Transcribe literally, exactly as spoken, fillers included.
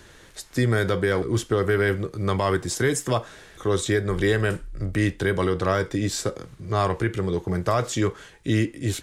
s time da bi uspjela W W E nabaviti sredstva. Kroz jedno vrijeme bi trebali odraditi i naravno pripremu dokumentaciju i